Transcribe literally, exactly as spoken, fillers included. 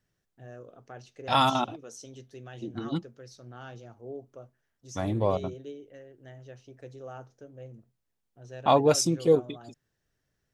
uh, a parte criativa, ah, assim, de tu imaginar uhum. o teu personagem, a roupa, de escrever ele, é, né, já fica de lado também. Né? Mas era algo assim que eu vi que